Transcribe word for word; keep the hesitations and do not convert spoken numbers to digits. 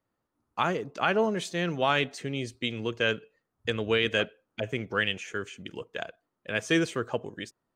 I I don't understand why Thuney's being looked at in the way that I think Brandon Scherff should be looked at. And I say this for a couple of reasons.